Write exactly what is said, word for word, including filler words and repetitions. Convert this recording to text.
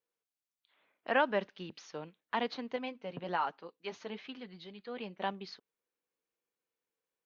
Robert Gibson ha recentemente rivelato di essere figlio di genitori entrambi sordi.